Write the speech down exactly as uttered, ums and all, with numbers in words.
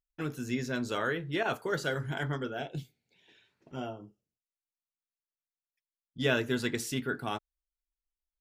with Aziz Ansari. Yeah, of course, I, I remember that. Um, yeah, like there's like a secret